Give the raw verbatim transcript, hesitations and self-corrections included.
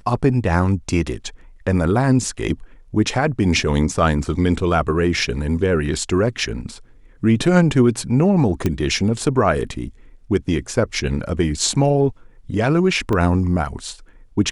up and down did it, and the landscape, which had been showing signs of mental aberration in various directions, returned to its normal condition of sobriety, with the exception of a small, yellowish-brown mouse, which